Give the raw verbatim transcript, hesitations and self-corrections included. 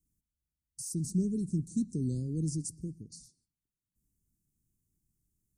Since nobody can keep the law, what is its purpose?